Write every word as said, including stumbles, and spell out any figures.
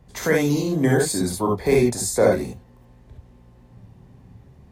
Trainee nurses were paid to study.